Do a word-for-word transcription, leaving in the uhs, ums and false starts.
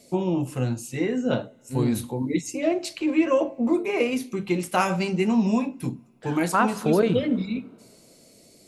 Com francesa, foi os Hum. comerciantes que virou burguês, porque eles estavam vendendo muito. O comércio Ah, começou a foi? expandir.